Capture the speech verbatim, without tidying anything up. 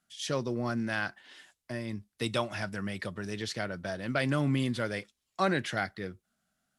show the one that, I mean, they don't have their makeup or they just got out of bed. And by no means are they unattractive,